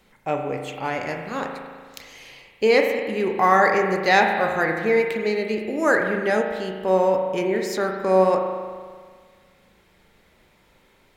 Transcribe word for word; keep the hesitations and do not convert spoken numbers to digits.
of which I am not. If you are in the deaf or hard of hearing community, or you know people in your circle